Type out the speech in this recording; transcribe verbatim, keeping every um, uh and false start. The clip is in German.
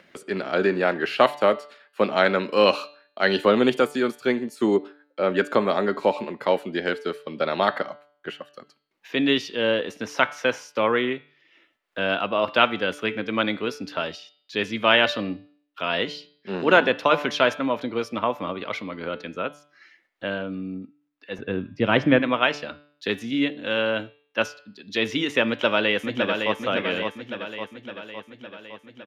es in all den Jahren geschafft hat, von einem, ugh, eigentlich wollen wir nicht, dass die uns trinken, zu äh, jetzt kommen wir angekrochen und kaufen die Hälfte von deiner Marke ab, geschafft hat. Finde ich, äh, ist eine Success-Story, äh, aber auch da wieder, es regnet immer in den größten Teich. Jay-Z war ja schon reich. Mhm. Oder der Teufel scheißt immer auf den größten Haufen, habe ich auch schon mal gehört, den Satz. Ähm, äh, die Reichen werden immer reicher. Jay-Z, äh, das, Jay-Z ist ja mittlerweile jetzt mittlerweile jetzt mittlerweile jetzt mittlerweile jetzt mittlerweile jetzt mittlerweile jetzt mittlerweile